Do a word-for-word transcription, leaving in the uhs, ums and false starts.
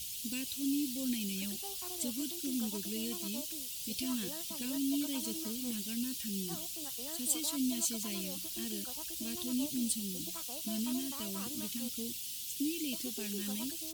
बाथ'नि बरनायनायाव जोबोद गोहोम गोग्लैयो दि बिथाङा गावनि रायजोखौ नागारना थाङो, सासे सन्यासि जायो आरो बाथ'नि उनसङो, मानोना दाउआ बिथांखौ स्नि लैथो बारनानै